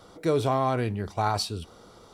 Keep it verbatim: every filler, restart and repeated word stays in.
goes on in your classes?